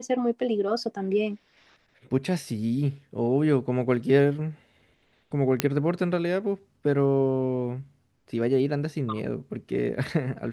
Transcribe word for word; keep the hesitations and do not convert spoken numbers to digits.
ser muy peligroso también. Pucha, sí, obvio, como cualquier, como cualquier deporte en realidad, pues, pero si vaya a ir, anda sin miedo, porque al